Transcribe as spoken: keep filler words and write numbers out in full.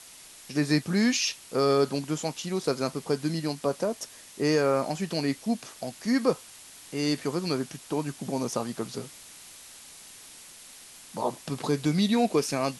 je les épluche, euh, donc deux cents kilos, ça faisait à peu près deux millions de patates, et euh, ensuite on les coupe en cubes, et puis en fait on avait plus de temps, du coup on a servi comme ça. Bon, à peu près deux millions quoi, c'est un,